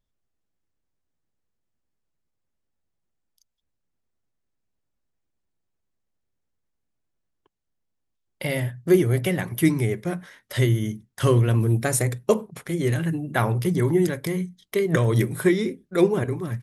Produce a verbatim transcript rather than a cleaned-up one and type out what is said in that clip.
À, ví dụ như cái lặn chuyên nghiệp á thì thường là mình ta sẽ úp cái gì đó lên đầu, cái dụ như là cái cái đồ dưỡng khí, đúng rồi đúng rồi.